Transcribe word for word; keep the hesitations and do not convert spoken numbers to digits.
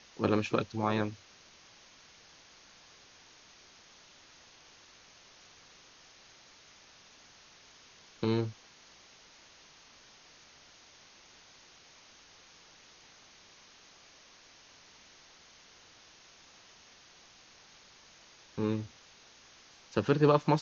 ولا مش وقت معين؟ مم. مم. سافرت بقى في مصر